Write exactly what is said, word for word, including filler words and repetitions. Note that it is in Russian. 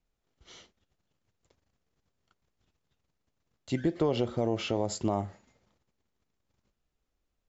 Тебе тоже хорошего сна.